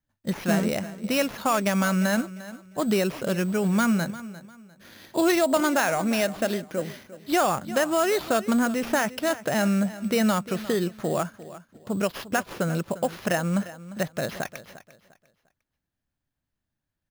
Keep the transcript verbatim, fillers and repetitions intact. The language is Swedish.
i Sverige. Mm. Dels Hagamannen och dels Örebromannen. Och hur jobbar man där då med salivprov? Ja, där var det ju så att man hade säkrat en D N A-profil på, på brottsplatsen eller på offren, rättare sagt.